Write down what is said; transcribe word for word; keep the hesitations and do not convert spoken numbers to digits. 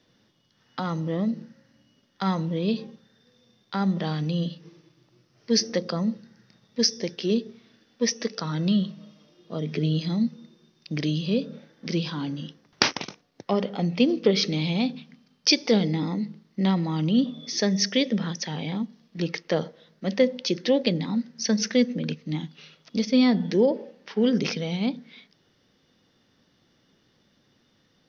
आम्रम, आम्रे, आम्रानी। पुस्तकम, पुस्तके, पुस्तकानी। और गृहम, गृहे, गृहाणी। और अंतिम प्रश्न है चित्राणाम नामानि संस्कृत भाषायां लिखत। मतलब चित्रों के नाम संस्कृत में लिखना है। जैसे यहाँ दो फूल दिख रहे हैं,